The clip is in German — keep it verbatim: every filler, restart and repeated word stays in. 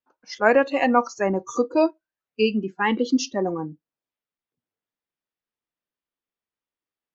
schleuderte er noch seine Krücke gegen die feindlichen Stellungen.